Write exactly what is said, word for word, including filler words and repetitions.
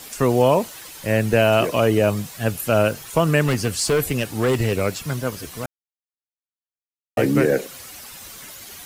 for a while, and uh, yep. I um, have uh, fond memories of surfing at Redhead. I just remember that was a great. Oh, yeah.